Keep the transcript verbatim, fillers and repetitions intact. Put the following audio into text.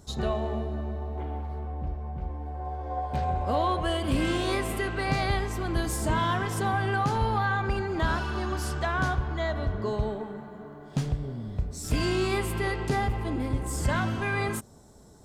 Stone. Oh, but he's the best when the sirens are low. I mean, nothing will stop, never go. See, it's the definite suffering.